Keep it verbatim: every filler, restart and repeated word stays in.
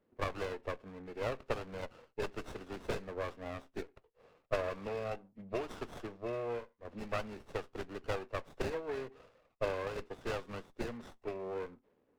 управляет атомными реакторами, это чрезвычайно важный аспект. Но больше всего внимание сейчас привлекают обстрелы. Это связано с тем, что